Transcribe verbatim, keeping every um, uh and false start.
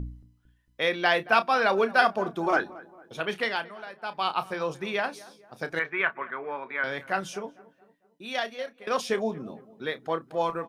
en la etapa de la Vuelta a Portugal. Sabéis que ganó la etapa hace dos días, hace tres días porque hubo día de descanso, y ayer quedó segundo. Le, por, por,